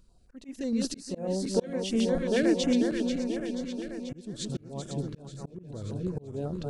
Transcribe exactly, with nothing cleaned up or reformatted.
Pretty things to sell, very cheap, very cheap.